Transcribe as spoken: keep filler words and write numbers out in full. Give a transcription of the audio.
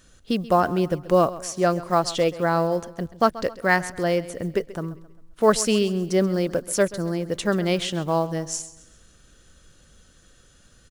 He bought me the books, young Crossjay growled, and plucked at grass blades and bit them, foreseeing dimly but certainly the termination of all this.